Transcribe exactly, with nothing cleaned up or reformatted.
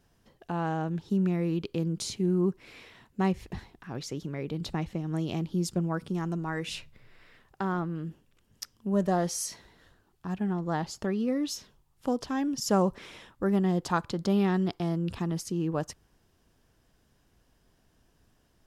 Um, he married into my, I always say he married into my family, and he's been working on the marsh um, with us, I don't know, the last three years full time. So we're going to talk to Dan and kind of see what's